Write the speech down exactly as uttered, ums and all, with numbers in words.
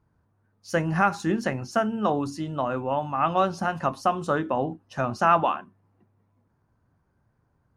乘客選乘新路線來往馬鞍山及深水埗、長沙灣